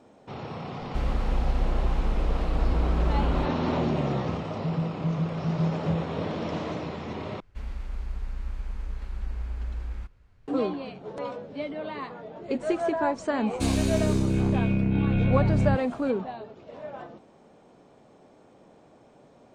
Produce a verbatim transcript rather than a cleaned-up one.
It's sixty-five cents. What does that include?